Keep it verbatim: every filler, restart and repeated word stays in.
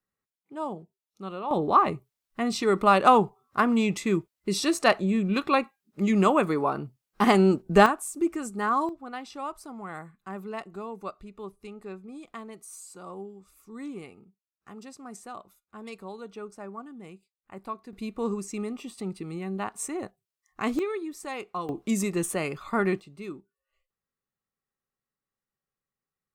No, not at all. Why? And she replied, oh, I'm new too. It's just that you look like you know everyone. And that's because now when I show up somewhere, I've let go of what people think of me, and it's so freeing. I'm just myself. I make all the jokes I want to make. I talk to people who seem interesting to me, and that's it. I hear you say, oh, easy to say, harder to do.